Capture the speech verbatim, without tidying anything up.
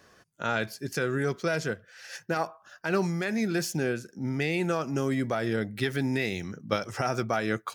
Uh, it's it's a real pleasure. Now, I know many listeners may not know you by your given name, but rather by your